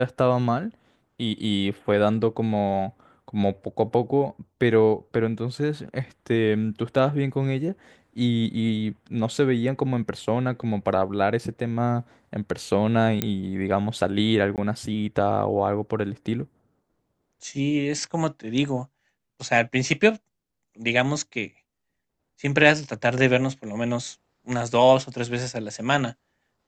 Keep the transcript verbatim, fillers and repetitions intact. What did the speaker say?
estaba mal y, y fue dando como, como poco a poco, pero, pero entonces este, tú estabas bien con ella y, y no se veían como en persona, como para hablar ese tema en persona y digamos salir a alguna cita o algo por el estilo. Sí, es como te digo, o sea, al principio, digamos que siempre has de tratar de vernos por lo menos unas dos o tres veces a la semana,